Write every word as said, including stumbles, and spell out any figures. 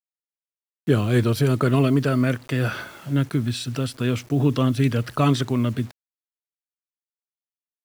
Joo, ei tosiaankaan ole mitään merkkejä näkyvissä tästä, jos puhutaan siitä, että kansakunnan pitää